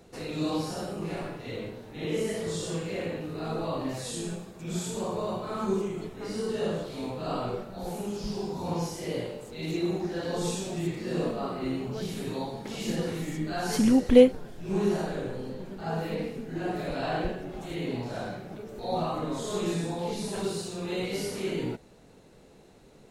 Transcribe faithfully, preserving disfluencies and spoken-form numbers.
C'est nous dans sa caractère, mais les êtres sur lesquels on peut avoir une action nous sont encore inconnus. Les auteurs qui en parlent en font toujours grand mystère et déroutent l'attention du lecteur par des mots différents qu'ils attribuent à s'il vous plaît. Nous les appellerons avec la cabale élémentale, en rappelant soigneusement qu'ils sont aussi nommés esprits.